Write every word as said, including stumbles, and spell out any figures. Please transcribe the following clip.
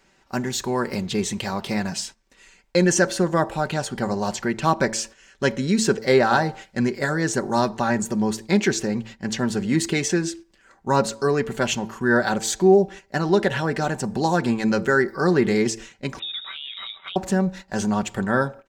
underscore and Jason Calacanis. In this episode of our podcast, we cover lots of great topics, like the use of A I and the areas that Rob finds the most interesting in terms of use cases, Rob's early professional career out of school, and a look at how he got into blogging in the very early days and helped him as an entrepreneur.